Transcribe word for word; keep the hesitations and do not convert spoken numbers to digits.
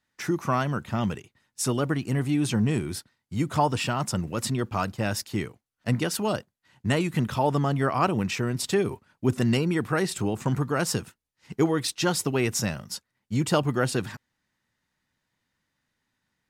True crime or comedy, celebrity interviews or news, you call the shots on what's in your podcast queue. And guess what? Now you can call them on your auto insurance too with the Name Your Price tool from Progressive. It works just the way it sounds. You tell Progressive